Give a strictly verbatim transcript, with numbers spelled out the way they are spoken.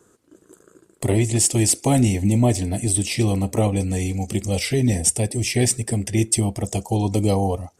Правительство Испании внимательно изучило направленное ему приглашение стать участником Третьего протокола Договора.